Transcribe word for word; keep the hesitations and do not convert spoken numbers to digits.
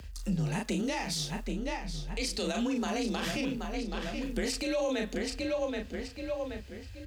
No la tengas, no la tengas. Esto da muy mala imagen, muy mala imagen. Pero es que luego me, pero es que luego me, pero es que luego me, pero es que